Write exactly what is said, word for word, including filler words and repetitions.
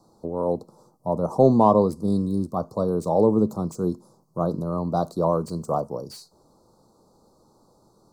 world, while their home model is being used by players all over the country, right in their own backyards and driveways.